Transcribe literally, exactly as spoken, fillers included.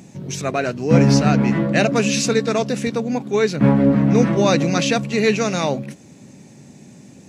os trabalhadores, sabe? Era pra Justiça Eleitoral ter feito alguma coisa. Não pode, uma chefe de regional